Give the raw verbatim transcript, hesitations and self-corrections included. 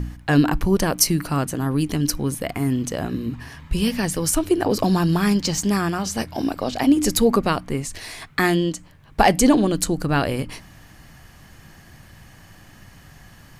Um, I pulled out two cards and I read them towards the end. Um, but yeah, guys, there was something that was on my mind just now, and I was like, oh my gosh, I need to talk about this. And but I didn't want to talk about it.